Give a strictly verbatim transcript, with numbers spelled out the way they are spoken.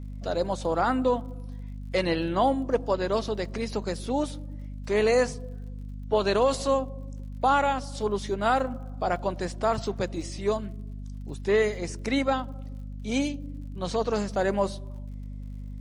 Estaremos orando en el nombre poderoso de Cristo Jesús, que Él es poderoso para solucionar, para contestar su petición. Usted escriba y nosotros estaremos